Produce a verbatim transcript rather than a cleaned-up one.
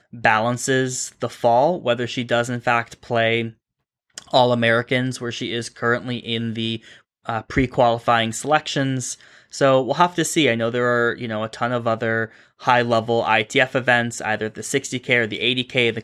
balances the fall, whether she does in fact play All-Americans, where she is currently in the uh, pre-qualifying selections. So we'll have to see. I know there are, you know, a ton of other high-level I T F events, either the sixty K or the eighty K, the